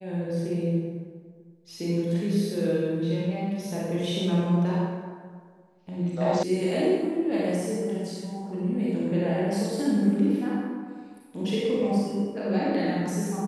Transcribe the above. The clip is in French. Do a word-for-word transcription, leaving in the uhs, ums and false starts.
Euh, c'est, c'est une autrice euh, nigériane qui s'appelle Chimamanda. Elle, est Non, c'est- assez, elle est connue, elle est assez relativement connue. Et donc, elle a, elle a sorti un nouveau livre, là. Donc, j'ai commencé. Ça va, il a l'air assez sympa.